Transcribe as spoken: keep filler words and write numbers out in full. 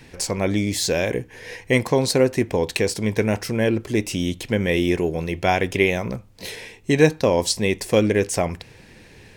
Analyser, en konservativ podcast om internationell politik med mig, Ronny Berggren. I detta avsnitt följer ett samtal